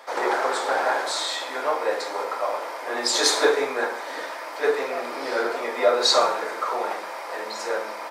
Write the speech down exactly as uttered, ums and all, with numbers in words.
because perhaps you're not there to work hard, and it's just flipping the, flipping, you know, looking at the other side of the coin, and um,